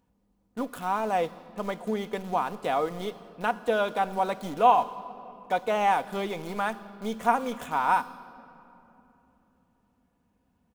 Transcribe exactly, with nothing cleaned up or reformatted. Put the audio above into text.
ลูกค้าอะไรทำไมคุยกันหวานแจ๋วอย่างนี้นัดเจอกันวันละกี่รอบกะแกเคยอย่างนี้ไหมมีค้ามีขา